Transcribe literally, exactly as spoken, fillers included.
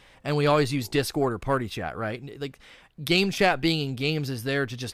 and we always use Discord or party chat, right? Like, game chat being in games is there to just